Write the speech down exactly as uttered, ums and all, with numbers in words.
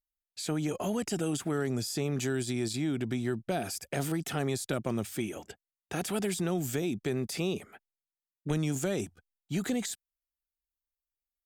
So you owe it to those wearing the same jersey as you to be your best every time you step on the field. That's why there's no vape in team. When you vape, you can experience